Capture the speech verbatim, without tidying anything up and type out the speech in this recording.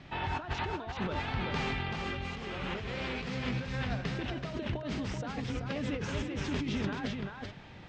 Sati, come on, velho. Que tal depois do Sati, exercício de ginásio?